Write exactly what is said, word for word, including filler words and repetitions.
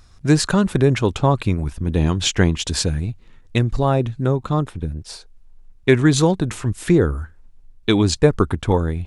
This confidential talking with Madame, strange to say, implied no confidence. It resulted from fear. It was deprecatory.